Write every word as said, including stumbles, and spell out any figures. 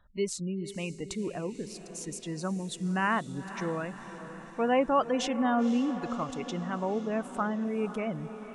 This news made the two eldest sisters almost mad with joy, for they thought they should now leave the cottage and have all their finery again,